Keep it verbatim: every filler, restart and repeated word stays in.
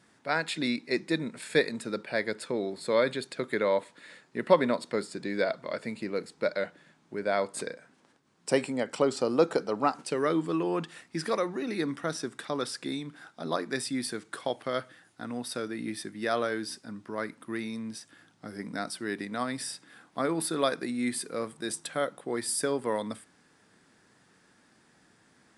but actually it didn't fit into the peg at all, so I just took it off. You're probably not supposed to do that, but I think he looks better without it. Taking a closer look at the Raptor Overlord, he's got a really impressive colour scheme. I like this use of copper and also the use of yellows and bright greens. I think that's really nice. I also like the use of this turquoise silver on the